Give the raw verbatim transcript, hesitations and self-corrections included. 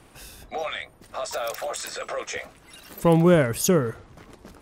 Warning. Hostile forces approaching. From where, sir?